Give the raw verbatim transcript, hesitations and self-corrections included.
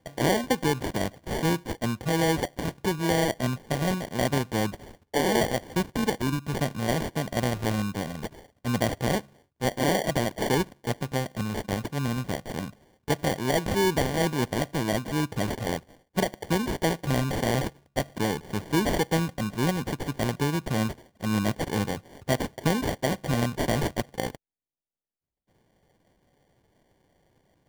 leather goods set, quilts and pillows, activewear and feminine leather goods, all at fifty to eighty percent less than other home brands. And the best part? They're all about safe, ethical and responsible manufacturing. Get that luxury bag without the luxury price tag. Hit up quince dot com slash upgrade for free shipping and three hundred sixty-five day returns on your next order. That's quince dot com slash upgrade.